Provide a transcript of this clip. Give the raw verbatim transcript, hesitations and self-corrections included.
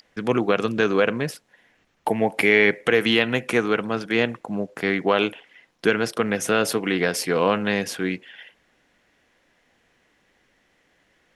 mismo lugar donde duermes, como que previene que duermas bien, como que igual duermes con esas obligaciones y